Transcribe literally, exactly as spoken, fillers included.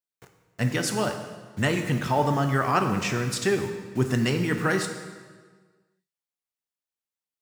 And guess what? Now you can call them on your auto insurance too, with the Name Your Price